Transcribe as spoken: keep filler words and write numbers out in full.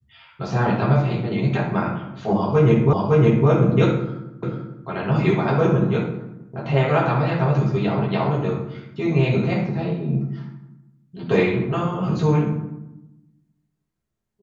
Rồi sau này ta mới phát hiện ra những cái cách mà phù hợp với những hợp với những với mình nhất, gọi là, nó hiệu quả với mình nhất, và theo cái đó ta mới thấy ta mới thực sự giỏi giỏi lên được, chứ nghe người khác thì thấy nó tùy, nó hên xui lắm.